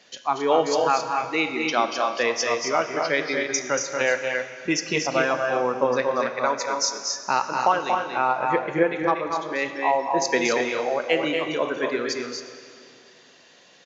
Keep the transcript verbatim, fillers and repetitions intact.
And we also have native jobs updates, so if you are trading with this current player, please keep an eye out for those economic announcements. Uh, and finally, uh, if, you, if you have any comments to make on this video or any of the other videos,